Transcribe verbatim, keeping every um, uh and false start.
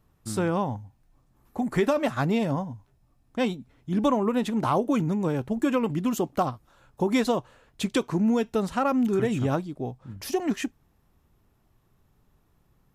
음. 그건 괴담이 아니에요. 그냥 일본 언론에 지금 나오고 있는 거예요. 도쿄전력 믿을 수 없다. 거기에서 직접 근무했던 사람들의 그렇죠. 이야기고 음. 추정 육십